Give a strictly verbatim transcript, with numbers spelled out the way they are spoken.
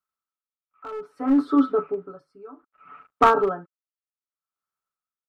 Els censos de població parlen